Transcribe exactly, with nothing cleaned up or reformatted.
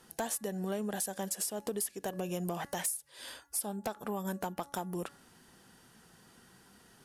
tas dan mulai merasakan sesuatu di sekitar bagian bawah tas. Sontak ruangan tampak kabur.